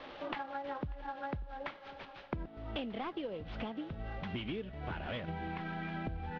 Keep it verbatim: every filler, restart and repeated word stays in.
En Radio Euskadi, Vivir para Ver.